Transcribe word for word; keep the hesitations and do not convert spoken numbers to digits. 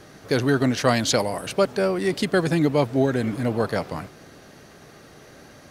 because we were going to try and sell ours. But uh, you keep everything above board and, and it'll work out fine.